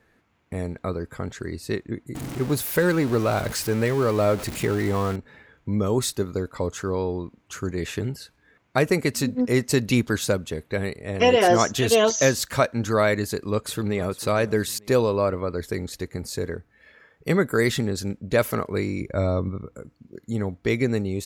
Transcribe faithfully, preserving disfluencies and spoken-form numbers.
and other countries. It, it, it was fairly relaxed, and they were allowed to carry on most of their cultural traditions. I think it's a it's a deeper subject, and it it's is. not just it as cut and dried as it looks from the outside. There's still a lot of other things to consider. Immigration is definitely, um, you know, big in the news.